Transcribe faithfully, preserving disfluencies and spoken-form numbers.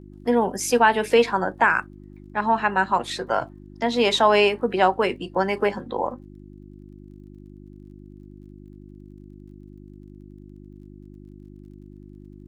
那种西瓜就非常的大，然后还蛮好吃的，但是也稍微会比较贵，比国内贵很多。